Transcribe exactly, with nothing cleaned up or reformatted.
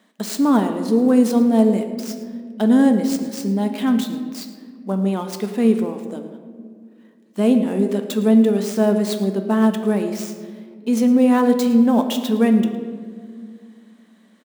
A smile is always on their lips, an earnestness in their countenance when we ask a favour of them. They know that to render a service with a bad grace is in reality not to render